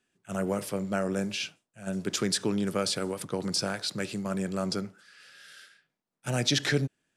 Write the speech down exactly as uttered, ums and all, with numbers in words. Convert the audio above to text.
and I worked for Merrill Lynch. And between school and university, I worked for Goldman Sachs, making money in London. And I just couldn't